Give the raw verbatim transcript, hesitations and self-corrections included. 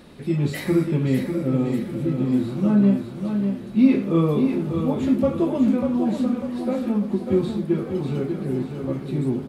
Этими скрытыми э, знаниями. И, э, в общем, потом он вернулся. Кстати, он купил себе уже квартиру.